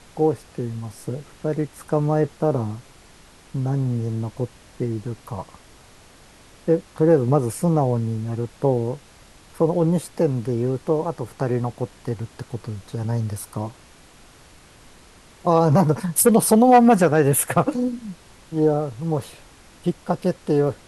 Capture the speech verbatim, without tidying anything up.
こうしています。二人捕まえたら何人残っているか。で、とりあえずまず素直になると、その鬼視点で言うと、あと二人残ってるってことじゃないんですか。ああ、なんだ、その、そのまんまじゃないですか。いや、もうひ、引っ掛けっていう。